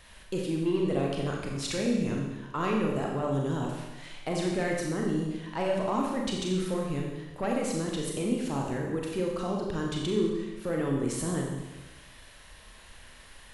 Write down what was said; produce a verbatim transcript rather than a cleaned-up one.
If you mean that I cannot constrain him, I know that well enough. As regards money, I have offered to do for him quite as much as any father would feel called upon to do for an only son.